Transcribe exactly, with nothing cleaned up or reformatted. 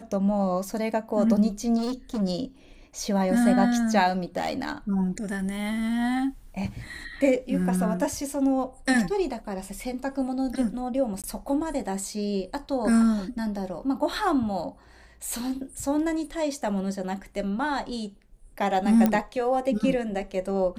ともうそれがこう土日に一気にしわ寄せが来ちゃうみたいな。本当だね。えでいうかさ、私その一人だからさ、洗濯物の量もそこまでだし、あと、うん、なんだろう、まあ、ご飯も そ, そんなに大したものじゃなくてまあいいからなんか妥協はできるんだけど、